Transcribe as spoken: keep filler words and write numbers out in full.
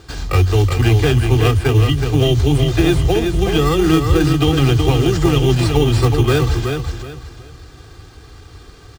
Dans tous les cas, il faudra faire vite pour en profiter. Franck Brulin, le président de la Croix-Rouge de l'arrondissement de Saint-Omer,